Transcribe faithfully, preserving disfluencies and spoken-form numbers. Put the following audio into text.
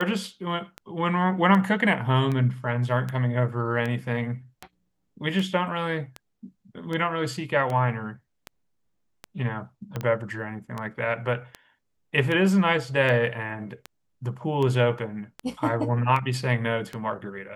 Or just when when, we're, when I'm cooking at home and friends aren't coming over or anything, we just don't really we don't really seek out wine or, you know, a beverage or anything like that. But if it is a nice day and the pool is open, I will not be saying no to a margarita.